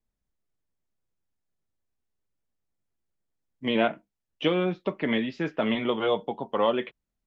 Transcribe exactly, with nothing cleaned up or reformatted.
Mira, yo esto que me dices también lo veo poco probable